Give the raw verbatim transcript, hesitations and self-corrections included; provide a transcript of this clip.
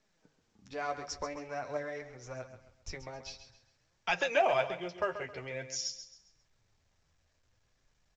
job explaining that, Larry? Was that too much? I think no. I think it was perfect. I mean, it's